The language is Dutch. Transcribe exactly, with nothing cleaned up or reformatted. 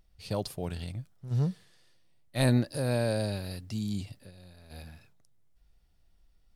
geldvorderingen. Mm-hmm. En uh, die uh,